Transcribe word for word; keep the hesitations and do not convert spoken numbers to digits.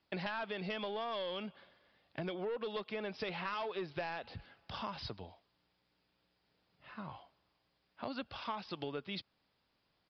and have in him alone, and the world will look in and say, how is that possible? How? How is it possible that these